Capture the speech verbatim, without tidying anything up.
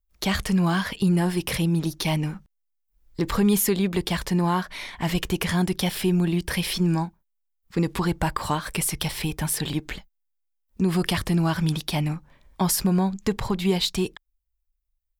Carte Noire innove et crée Millicano, le premier soluble carte noire avec des grains de café moulus très finement. Vous ne pourrez pas croire que ce café est insoluble. Nouveau Carte Noire Millicano, en ce moment deux produits achetés